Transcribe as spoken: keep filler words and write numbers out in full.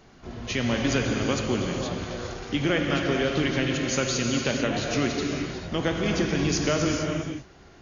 чем мы обязательно воспользуемся. Играть на клавиатуре, конечно, совсем не так, как с джойстиком, но, как видите, это не сказывает